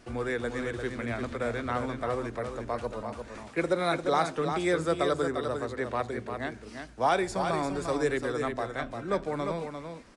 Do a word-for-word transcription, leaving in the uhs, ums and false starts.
போது எல்லாத்தையும் வெரிஃபை பண்ணி அனுப்புறாரு. நாங்களும் தளபதி படத்தை பார்க்க போகிறோம். கிட்டத்தட்ட நான் லாஸ்ட் டுவெண்ட்டி இயர்ஸ் தான் தளபதி படத்தை ஃபர்ஸ்ட் டே பார்த்துக்கிட்டு இருக்கேன். வாரிசும் நான் வந்து சவுதி அரேபியாவில் தான் பார்த்தேன். உள்ளே போனதும்